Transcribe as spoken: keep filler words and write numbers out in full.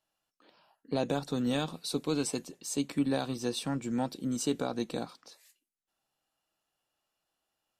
La Berthonnière s'oppose à cette sécularisation du monde initiée par Descartes.